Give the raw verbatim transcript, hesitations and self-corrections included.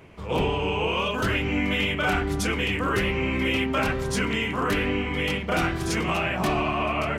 Oh, bring me back to me, bring me back to me, bring me back to my heart.